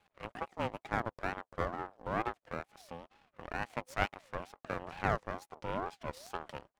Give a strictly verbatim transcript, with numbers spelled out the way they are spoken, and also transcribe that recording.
Originally, the comic line Gorr, Lord of Prophecy, who often sacrificed upon the help as the day was just sinking.